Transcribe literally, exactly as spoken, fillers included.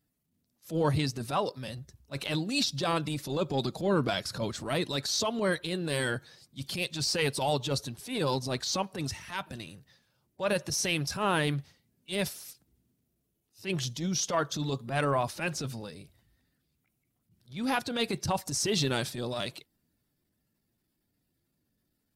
for his development. Like, at least John DeFilippo, the quarterback's coach, right? Like, somewhere in there, you can't just say it's all Justin Fields. Like, something's happening. But at the same time, if things do start to look better offensively, you have to make a tough decision, I feel like.